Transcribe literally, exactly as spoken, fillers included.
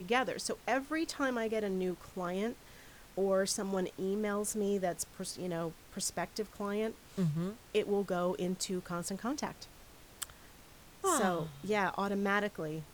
together. So every time I get a new client or someone emails me that's, pers- you know, prospective client, mm-hmm. it will go into constant contact. Oh. So, yeah, automatically.